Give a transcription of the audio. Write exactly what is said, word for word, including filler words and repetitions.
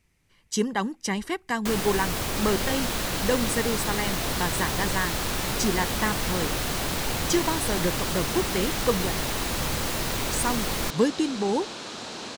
chiếm đóng trái phép cao nguyên Golan, bờ Tây, Đông Jerusalem và Dải Gaza chỉ là tạm thời, chưa bao giờ được cộng đồng quốc tế công nhận. Song với tuyên bố